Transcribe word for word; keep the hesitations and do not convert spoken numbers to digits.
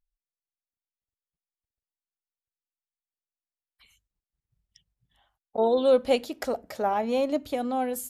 Olur. Peki kla- klavye ile piyano arası